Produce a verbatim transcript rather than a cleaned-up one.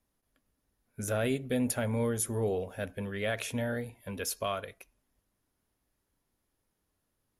Zayd bin Taimur's rule had been reactionary and despotic.